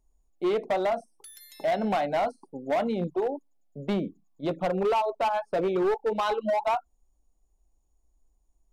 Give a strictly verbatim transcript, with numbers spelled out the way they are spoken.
ए plus N minus one into D, ये formula होता है, सभी लोगों को मालूम होगा।